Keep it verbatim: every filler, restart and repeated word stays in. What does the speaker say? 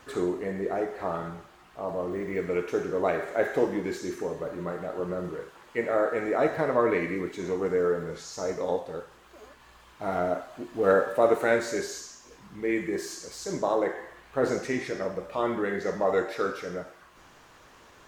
to in the icon of Our Lady of the Liturgical Life. I've told you this before, but you might not remember it. In our in the icon of Our Lady, which is over there in the side altar, uh, where Father Francis made this symbolic presentation of the ponderings of Mother Church in a